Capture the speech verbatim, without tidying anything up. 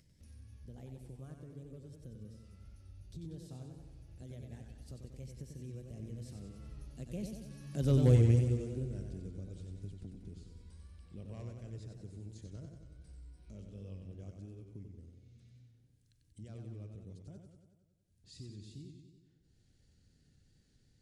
De l'aire fumat amb llengües esteses. Quin son allargat sota aquesta saliva tèbia de sol. Aquest és el moviment de l'engranatge de quatre-centes puntes. La roda que ha deixat de funcionar és la del rellotge de la cuina. Hi ha algú a l'altre costat? Si és així,